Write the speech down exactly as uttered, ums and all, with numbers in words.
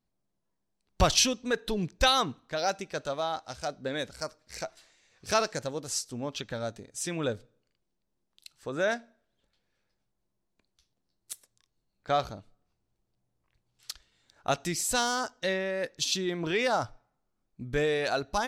פשוט מטומטם. קראתי כתבה אחת, באמת, אחת, אחת, אחת הכתבות הסתומות שקראתי. שימו לב. איפה זה? ככה. הטיסה אה, שהמריאה ב-אלפיים